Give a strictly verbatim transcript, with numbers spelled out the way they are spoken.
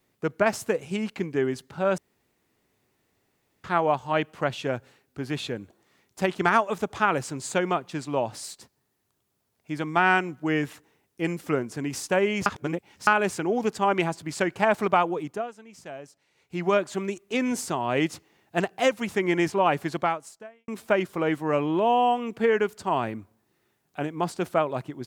The best that he can do is persevere in a power, high-pressure position. Take him out of the palace and so much is lost. He's a man with influence and he stays in the palace and all the time he has to be so careful about what he does and he says. He works from the inside and everything in his life is about staying faithful over a long period of time. And it must have felt like it was